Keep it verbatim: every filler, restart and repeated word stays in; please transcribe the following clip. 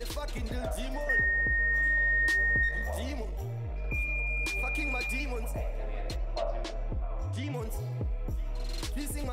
Fucking little demon. Demon. Fucking my demons. Demons. Kissing my